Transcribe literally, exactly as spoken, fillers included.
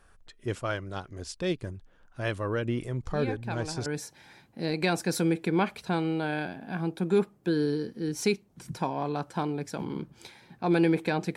If I am not mistaken, I have already imparted my Harris eh, ganska så mycket makt. Han, eh, han tog upp i, i sitt tal att han liksom, ja men hur mycket han tycker